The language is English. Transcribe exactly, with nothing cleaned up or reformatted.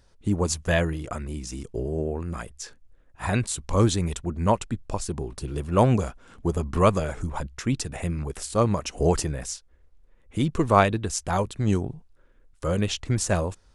He was very uneasy all night, and supposing it would not be possible to live longer with a brother who had treated him with so much haughtiness, he provided a stout mule, furnished himself